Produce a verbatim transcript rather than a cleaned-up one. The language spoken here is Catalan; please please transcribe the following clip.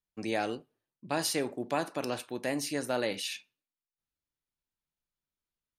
Mundial va ser ocupat per les potències de l'Eix.